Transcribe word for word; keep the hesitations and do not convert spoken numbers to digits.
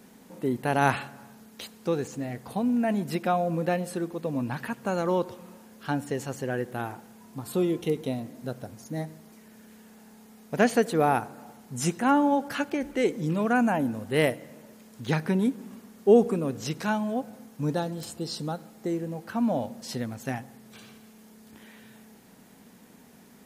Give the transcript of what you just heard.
ていたら、きっとですね、こんなに時間を無駄にすることもなかっただろうと反省させられた、まあ、そういう経験だったんですね。私たちは時間をかけて祈らないので、逆に多くの時間を無駄にしてしまっているのかもしれません。